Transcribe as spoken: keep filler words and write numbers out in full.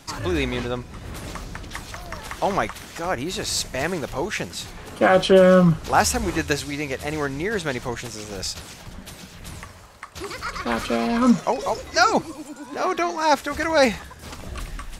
It's completely immune to them. Oh my god, he's just spamming the potions. Catch him. Last time we did this, we didn't get anywhere near as many potions as this. Catch him. Oh, oh, no! No, don't laugh. Don't get away.